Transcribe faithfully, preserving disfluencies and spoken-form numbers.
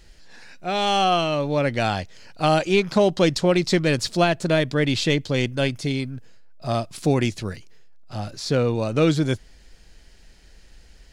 Oh, what a guy. Uh, Ian Cole played twenty-two minutes flat tonight. Brady Shea played nineteen forty-three. Uh, so uh, those are the